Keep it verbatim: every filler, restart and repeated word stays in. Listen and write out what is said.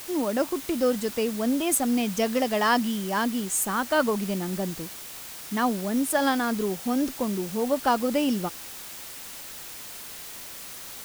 ಒಡಹುಟ್ಟಿದೋರ್ ಜೊತೆ ಒಂದೇ ಸಮ್ನೆ ಜಗಳಗಳಾಗಿ ಆಗಿ ಸಾಕಾಗೋಗಿದೆ ನಂಗಂತೂ. ನಾವ್ ಒಂದ್ಸಲನಾದ್ರೂ ಹೊಂದ್ಕೊಂಡು ಹೋಗೋಕ್ಕಾಗೋದೇ ಇಲ್ವಾ?